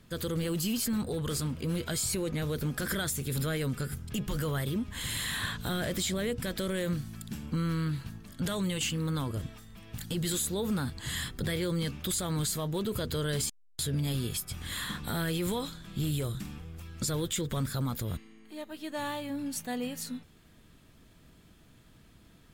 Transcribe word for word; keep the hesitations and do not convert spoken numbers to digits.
которым я удивительным образом, и мы сегодня об этом как раз-таки вдвоем как и поговорим. Это человек, который м, дал мне очень много. И, безусловно, подарил мне ту самую свободу, которая сейчас у меня есть. Его, ее зовут Чулпан Хаматова. Я покидаю столицу.